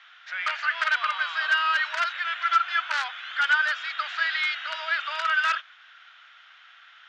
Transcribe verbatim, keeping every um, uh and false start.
Dos sectores para Mesera, igual que en el primer tiempo. Canales, Cito, Celi, todo esto ahora en el arco.